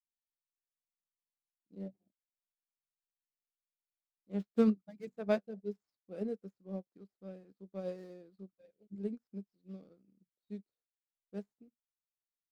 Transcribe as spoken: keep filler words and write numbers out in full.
Ja. Ja, stimmt. Dann geht's ja weiter bis wo endet das überhaupt, die U zwei? So bei so bei oben links mit Nor Südwesten?